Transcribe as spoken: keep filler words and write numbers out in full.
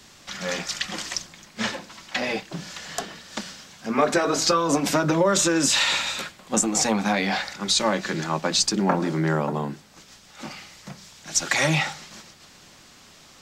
Hey. Hey. I mucked out the stalls and fed the horses. Wasn't the same without you. I'm sorry I couldn't help. I just didn't want to leave Amira alone. That's okay.